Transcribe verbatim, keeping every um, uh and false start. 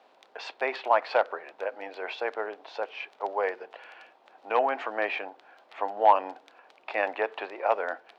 space-like separated. That means they're separated in such a way that no information from one can get to the other